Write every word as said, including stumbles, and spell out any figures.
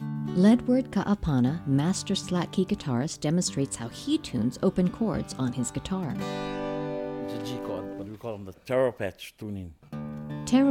Ledward Ka'apana, master slack key guitarist, demonstrates how he tunes open chords on his guitar. It's a G chord, but we call them the tarot patch tuning.